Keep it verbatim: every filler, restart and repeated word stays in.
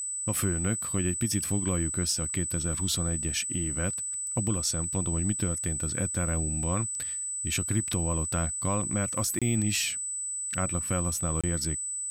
a főnök, hogy egy picit foglaljuk össze a kétezer-huszonegyes évet, abból a szempontból, hogy mi történt az Ethereumban és a kriptovalutákkal, mert azt én is átlag felhasználó érzék.